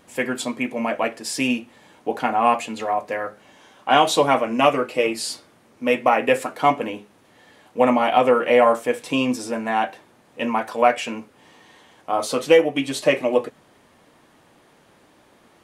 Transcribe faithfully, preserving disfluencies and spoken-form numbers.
figured some people might like to see what kind of options are out there. I also have another case made by a different company. One of my other A R fifteens is in that, in my collection. Uh, so today we'll be just taking a look at